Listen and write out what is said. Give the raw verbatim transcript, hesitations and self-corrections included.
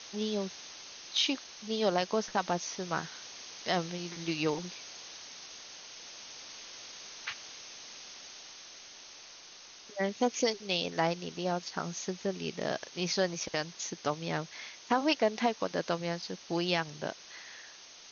你有去，你有来过沙巴市吗？嗯，旅游。嗯，下次你来，你一定要尝试这里的。你说你喜欢吃 tom yum，它会跟泰国的 tom yum 是不一样的。